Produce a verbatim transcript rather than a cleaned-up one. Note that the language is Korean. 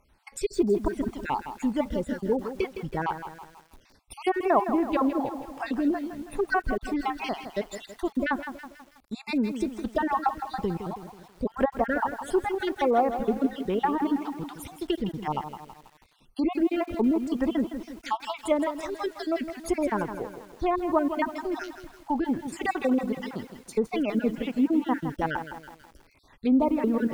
칠십오 퍼센트가 주전 배상으로 확대됩니다. 투자를 얻을 경우 벌금은 초과 배출량의 십 톤당 이백육십구 달러가 부과되며 도굴에 따라 수백만 달러의 벌금을 내야 하는 경우도 생기게 됩니다. 이를 위해 건물주들은 가격제나 창문등을 교체해야 하고 태양광이나 풍력 혹은 수력 에너지 등 재생에너지를 이용해야 합니다. 린다리 의원은